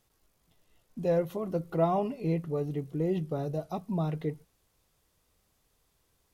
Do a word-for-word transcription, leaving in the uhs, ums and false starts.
Therefore, the Crown eight was replaced by the upmarket